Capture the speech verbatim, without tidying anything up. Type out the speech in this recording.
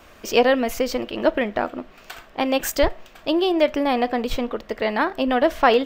Error message எனக்கு இங்கே print ஆகணும். அண்ட் நெக்ஸ்ட்டு இங்கே இந்த இடத்துல நான் என்ன கண்டிஷன் கொடுத்துக்கிறேன்னா என்னோடய ஃபைல்